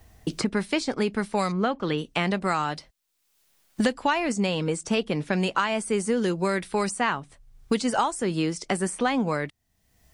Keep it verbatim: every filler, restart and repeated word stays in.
to proficiently perform locally and abroad. The choir's name is taken from the Isizulu word for south, which is also used as a slang word.